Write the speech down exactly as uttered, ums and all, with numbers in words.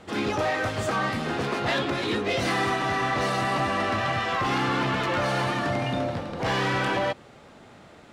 Beware of the sign, and will you be there?